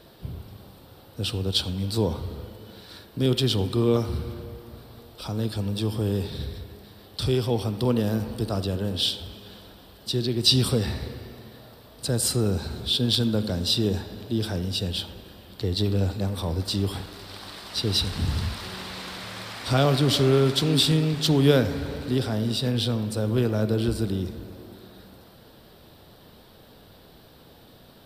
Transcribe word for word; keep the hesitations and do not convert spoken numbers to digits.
那是我的成名作，没有这首歌，韩磊可能就会推后很多年被大家认识。借这个机会，再次深深的感谢李海音先生给这个良好的机会，谢谢。还有就是衷心祝愿李海音先生在未来的日子里